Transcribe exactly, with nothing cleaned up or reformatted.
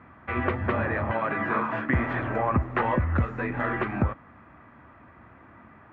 Ain't nobody hard as us. Bitches wanna fuck cause they hurtin'